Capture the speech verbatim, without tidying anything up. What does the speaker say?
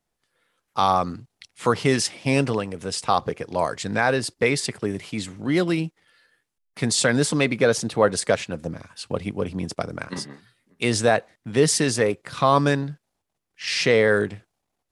um, for his handling of this topic at large. And that is basically that he's really concerned. This will maybe get us into our discussion of the Mass, what he, what he means by the Mass, mm-hmm. is that this is a common shared